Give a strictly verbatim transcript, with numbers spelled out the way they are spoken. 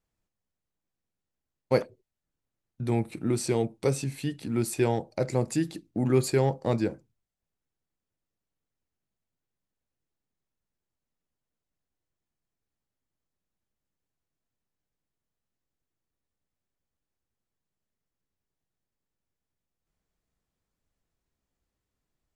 Ouais. Donc l'océan Pacifique, l'océan Atlantique ou l'océan Indien.